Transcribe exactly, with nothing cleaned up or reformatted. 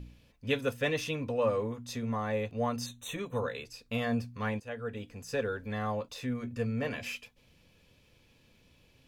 give the finishing blow to my once too great, and my integrity considered, now too diminished